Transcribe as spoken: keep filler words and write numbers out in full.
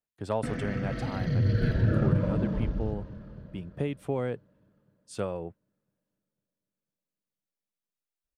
Because also during that time, I began recording other people being paid for it. So